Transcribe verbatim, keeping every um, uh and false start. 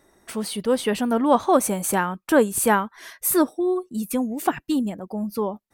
除许多学生的落后现象，这一项似乎已经无法避免的工作，